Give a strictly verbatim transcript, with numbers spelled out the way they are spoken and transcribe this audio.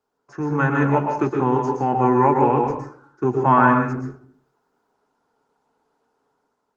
too many obstacles for the robot to find